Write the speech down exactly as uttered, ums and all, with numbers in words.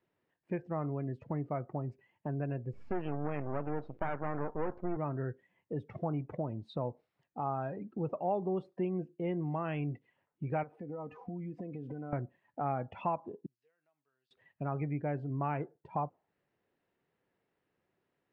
Fifth round win is twenty-five points, and then a decision win, whether it's a five-rounder or three-rounder, is twenty points. So uh, with all those things in mind, you got to figure out who you think is going to uh, top their numbers, and I'll give you guys my top